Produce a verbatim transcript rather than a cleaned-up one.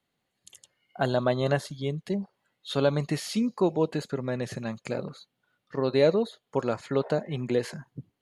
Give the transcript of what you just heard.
A la mañana siguiente, solamente cinco botes permanecen anclados, rodeados por la flota inglesa.